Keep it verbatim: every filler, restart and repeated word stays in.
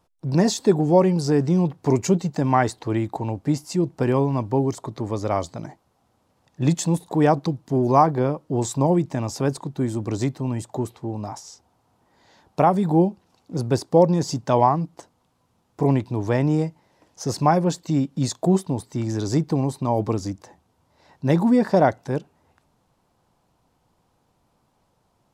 Днес ще говорим за един от прочутите майстори иконописци от периода на българското възраждане. Личност, която полага основите на светското изобразително изкуство у нас. Прави го с безспорния си талант, проникновение, с майващи изкусност и изразителност на образите. Неговия характер